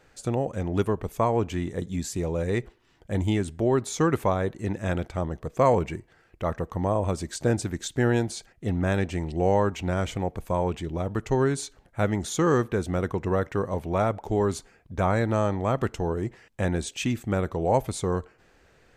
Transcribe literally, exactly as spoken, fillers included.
intestinal and liver pathology at U C L A, and he is board certified in anatomic pathology. Doctor Kamal has extensive experience in managing large national pathology laboratories, having served as medical director of LabCorp's Dianon Laboratory and as chief medical officer